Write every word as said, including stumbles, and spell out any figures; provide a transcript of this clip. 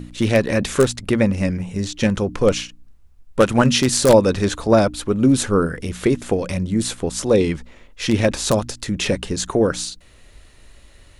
She had at first given him his gentle push, but when she saw that his collapse would lose her a faithful and useful slave, she had sought to check his course.